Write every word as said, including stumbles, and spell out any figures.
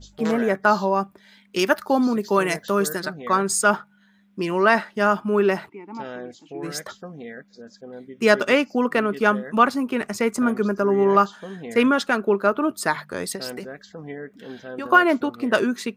Kaikki neljä tahoa eivät kommunikoineet toistensa kanssa minulle ja muille tietämättömistä syistä. Tieto ei kulkenut ja varsinkin seitsemänkymmentäluvulla se ei myöskään kulkeutunut sähköisesti. Jokainen tutkintayksikkö